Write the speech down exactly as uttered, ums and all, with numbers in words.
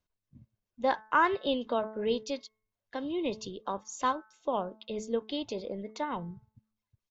The unincorporated community of South Fork is located in the town.